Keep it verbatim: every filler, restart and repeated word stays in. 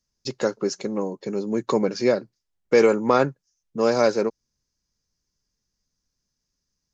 música, pues que no, que no es muy comercial, pero el man no deja de ser